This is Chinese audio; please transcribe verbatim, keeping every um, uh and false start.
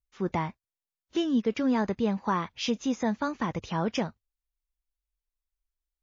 负担。另一个重要的变化是计算方法的调整。